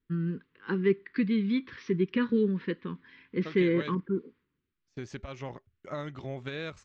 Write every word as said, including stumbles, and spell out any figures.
Mmh, avec que des vitres, c'est des carreaux en fait, hein, et OK, c'est ouais. un peu C'est c'est pas genre un grand verre,